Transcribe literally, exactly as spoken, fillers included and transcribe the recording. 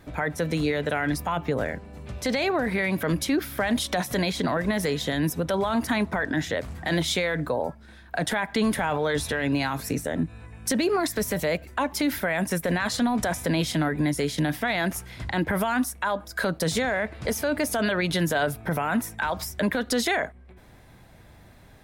parts of the year that aren't as popular. Today, we're hearing from two French destination organizations with a longtime partnership and a shared goal, attracting travelers during the off-season. To be more specific, Atout France is the national destination organization of France, and Provence-Alpes-Côte d'Azur is focused on the regions of Provence, Alps, and Côte d'Azur.